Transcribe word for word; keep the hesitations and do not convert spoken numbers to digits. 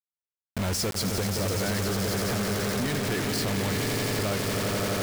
and I said some things out of anger and communicate with someone that I